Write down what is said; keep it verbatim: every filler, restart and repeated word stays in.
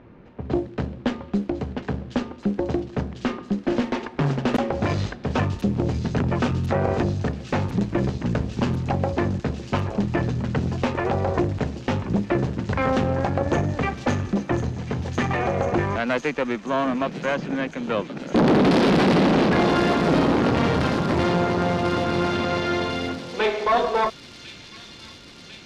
And I think they'll be blowing them up faster than they can build them. Make both